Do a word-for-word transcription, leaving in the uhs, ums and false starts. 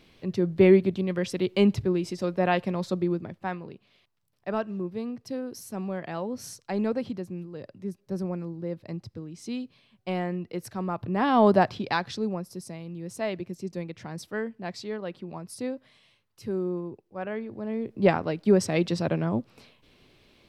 into a very good university in Tbilisi so that I can also be with my family. About moving to somewhere else, I know that he doesn't live, doesn't want to live in Tbilisi, and it's come up now that he actually wants to stay in U S A because he's doing a transfer next year, like he wants to, to what are you? When are you? Yeah, like U S A. Just I don't know.